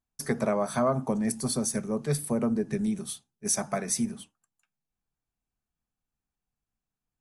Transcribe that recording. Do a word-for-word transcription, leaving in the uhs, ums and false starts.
que trabajaban con estos sacerdotes fueron detenidos, desaparecidos.